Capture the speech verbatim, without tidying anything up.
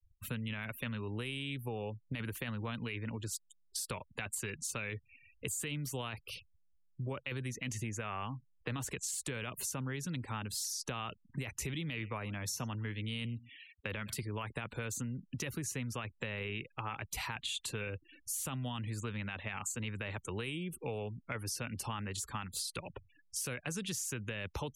often, you know, a family will leave, or maybe the family won't leave and it will just stop. That's it. So it seems like whatever these entities are, they must get stirred up for some reason and kind of start the activity, maybe by, you know, someone moving in. They don't particularly like that person. It definitely seems like they are attached to someone who's living in that house, and either they have to leave or over a certain time they just kind of stop. So as I just said there, pol-